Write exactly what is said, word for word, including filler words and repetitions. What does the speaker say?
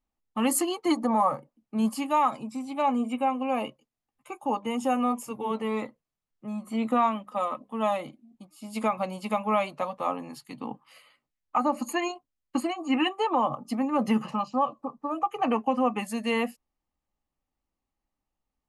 乗りすぎって言っても、にじかん、いちじかん、にじかんぐらい、結構電車の都合でにじかんかぐらい、いちじかんかにじかんぐらい行ったことあるんですけど、あと普通に、普通に自分でも、自分でもっていうか、その、その、そその時の旅行とは別で、